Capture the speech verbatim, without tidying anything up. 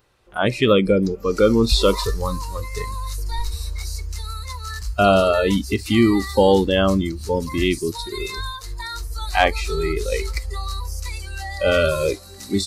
I actually like Gunmo, but Gunmo sucks at one one thing. Uh, if you fall down, you won't be able to actually like uh